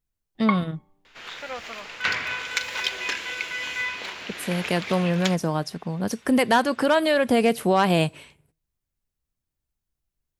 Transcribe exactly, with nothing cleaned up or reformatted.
응, 들어, 들어. 그치. 걔 너무 유명해져가지고. 나도, 근데 나도 그런 이유를 되게 좋아해.